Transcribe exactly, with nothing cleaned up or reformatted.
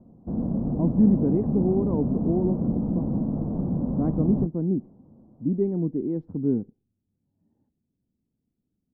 Als jullie berichten horen over de oorlog en opstand, raak dan niet in paniek. Die dingen moeten eerst gebeuren.